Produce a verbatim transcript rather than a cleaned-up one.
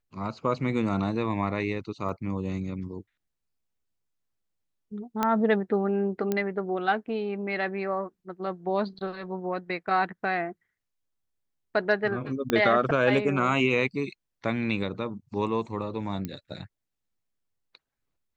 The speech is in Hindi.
आसपास में क्यों जाना है, जब हमारा ही है तो साथ में हो जाएंगे हम लोग। हाँ फिर अभी तुम तुमने भी तो बोला कि मेरा भी और मतलब बॉस जो है वो बहुत बेकार सा है। पता चल हाँ मतलब बेकार सा है, ऐसा ही लेकिन हो। हाँ ये है कि तंग नहीं करता, बोलो थोड़ा तो मान जाता है।